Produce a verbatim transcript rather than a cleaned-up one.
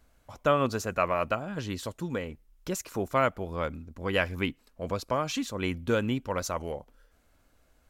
de cet avantage et surtout, bien, qu'est-ce qu'il faut faire pour, pour y arriver? On va se pencher sur les données pour le savoir.